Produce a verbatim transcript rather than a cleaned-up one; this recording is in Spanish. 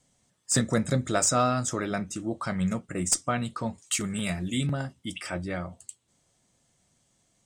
Se encuentra emplazada sobre el antiguo camino prehispánico que unía Lima y Callao.